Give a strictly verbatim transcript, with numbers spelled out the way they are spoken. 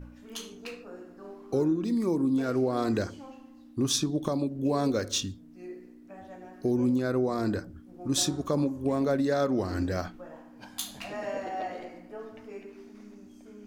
Olulimi Olunyarwanda lusibuka mu ggwanga ki? Olunyarwanda lusibuka mu ggwanga lya Rwanda.